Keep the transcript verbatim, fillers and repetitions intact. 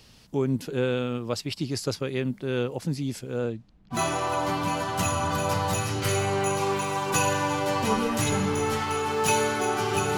Und äh, was wichtig ist, dass wir eben äh, offensiv äh,